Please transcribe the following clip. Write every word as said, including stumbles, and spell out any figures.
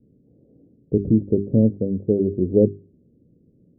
Batista Counseling Services web